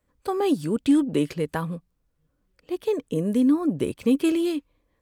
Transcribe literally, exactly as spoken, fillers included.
تو میں یوٹیوب دیکھ لیتا ہوں، لیکن ان دنوں دیکھنے کے لیے